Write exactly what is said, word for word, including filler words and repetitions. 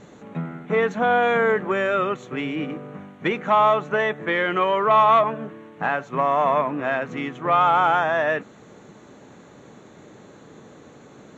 His herd will sleep because they fear no wrong as long as he's right.